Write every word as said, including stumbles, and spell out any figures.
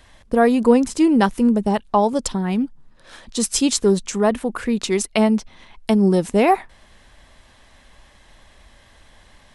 But are you going to do nothing but that all the time? Just teach those dreadful creatures and and live there?